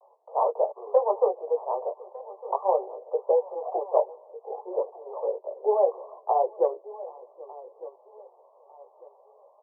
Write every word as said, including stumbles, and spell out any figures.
调整，生活作息的调整，然后你的身心互动也是有机会的，因为呃有